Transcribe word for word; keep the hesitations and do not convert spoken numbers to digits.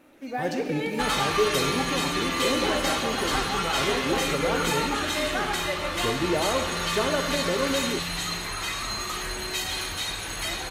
આજે પીટીના સાહેબે કહ્યું કે આપણે કેમ ભાષા જલ્દી આવ, ચાલ આપણે ડરો લઈએ.